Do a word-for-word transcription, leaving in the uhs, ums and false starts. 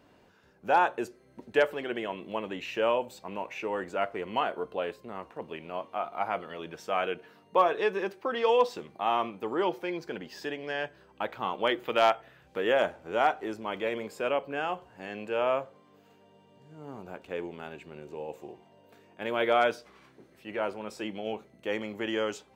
That is definitely going to be on one of these shelves. I'm not sure exactly. I might replace, no, probably not. I, I haven't really decided, but it, it's pretty awesome. Um, the real thing's going to be sitting there. I can't wait for that. But yeah, that is my gaming setup now, and uh, oh, that cable management is awful. Anyway guys, if you guys want to see more gaming videos,